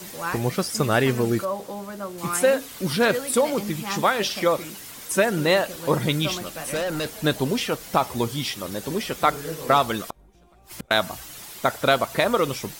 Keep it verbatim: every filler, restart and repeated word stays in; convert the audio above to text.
Тому що сценарій великий. І це уже в цьому ти відчуваєш, що це не органічно. Це не, не тому, що так логічно, не тому, що так правильно. Треба. Так треба Кемерону, щоб